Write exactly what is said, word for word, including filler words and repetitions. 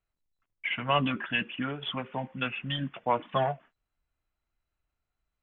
Chemin de Cressieux, soixante-neuf mille trois cents